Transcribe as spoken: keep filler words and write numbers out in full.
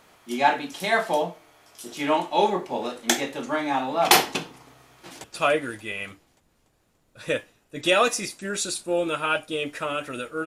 You got to be careful that you don't over pull it and get the ring out of level. Tiger game. The galaxy's fiercest foe in the hot game, Contra, the Earth